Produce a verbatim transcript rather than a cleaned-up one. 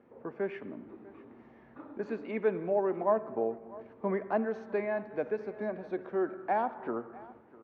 for fishermen. This is even more remarkable when we understand that this event has occurred after